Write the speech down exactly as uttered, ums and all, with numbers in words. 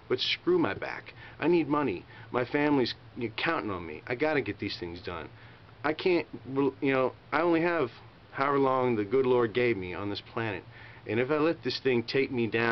But screw my back. I need money. My family's counting on me. I gotta get these things done. I can't, you know, I only have however long the good Lord gave me on this planet. And if I let this thing take me down